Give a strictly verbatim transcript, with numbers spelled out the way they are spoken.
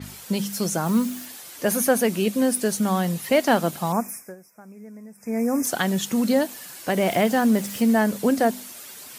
nicht zusammen. Das ist das Ergebnis des neuen Väterreports des Familienministeriums, eine Studie, bei der Eltern mit Kindern unter